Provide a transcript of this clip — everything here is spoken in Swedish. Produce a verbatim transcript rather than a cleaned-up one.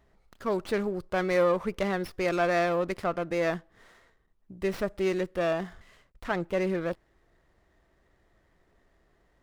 coacher hotar med att skicka hem spelare, och det är klart att det, det sätter ju lite tankar i huvudet.